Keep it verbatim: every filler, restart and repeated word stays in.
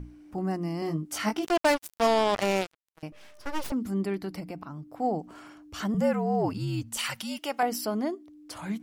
보면은 자기개발서에 서 계신 분들도 되게 많고 반대로 이 자기개발서는 절대